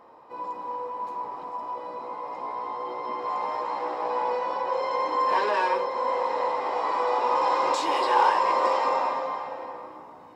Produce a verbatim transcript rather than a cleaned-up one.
Hello, Jedi.